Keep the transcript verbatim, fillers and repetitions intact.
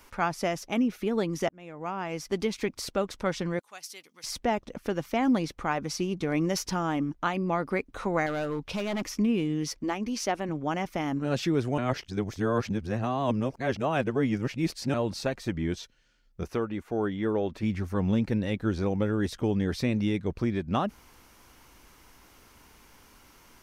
process any feelings that may arise. The district spokesperson requested respect for the family's privacy during this time. I'm Margaret Carrero, K N X News, ninety-seven point one F M. Well, she was one of the sex abuse. The thirty-four-year-old teacher from Lincoln Acres Elementary School near San Diego pleaded not